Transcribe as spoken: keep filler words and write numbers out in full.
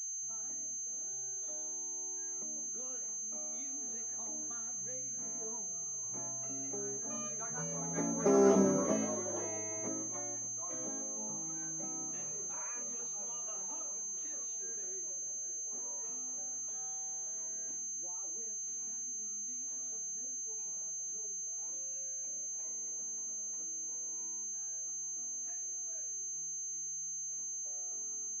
Good music on my radio. I just wanna hug and kiss you, baby, while we're standing deep for mistletoe.